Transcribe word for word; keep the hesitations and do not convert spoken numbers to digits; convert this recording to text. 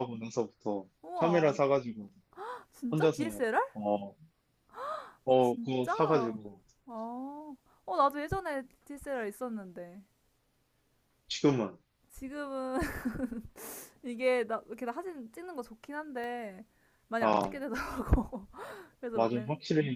하고 나서부터 카메라 우와. 사가지고 진짜 혼자서 디에스엘알? 어, 어, 그거 진짜? 사가지고 어, 어, 나도 예전에 디에스엘알 있었는데. 지금은 지금은 이게 나 이렇게 나 사진 찍는 거 좋긴 한데 많이 안 아, 찍게 되더라고. 그래서 맞아. 나는 확실히